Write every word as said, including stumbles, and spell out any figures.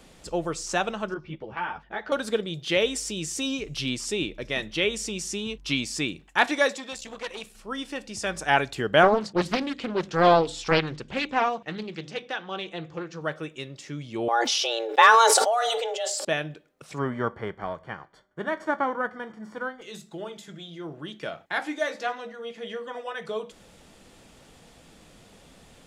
over seven hundred people have. That code is going to be J C C G C. Again, J C C G C. After you guys do this, you will get a free fifty cents added to your balance, which then you can withdraw straight into PayPal, and then you can take that money and put it directly into your Shein balance, or you can just spend through your PayPal account. The next step I would recommend considering is going to be Eureka. After you guys download Eureka, you're going to want to go to